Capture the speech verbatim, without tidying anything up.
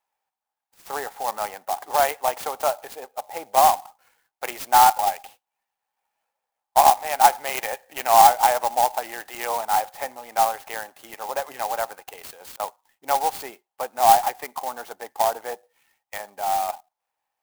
three or four million bucks, right? Like, so it's a, it's a pay bump, but he's not like, oh man, I've made it. You know, I, I have a multi-year deal and I have ten million dollars guaranteed, or whatever, you know, whatever the case is. So, you know, we'll see. But no, I, I think corner's a big part of it. And, uh,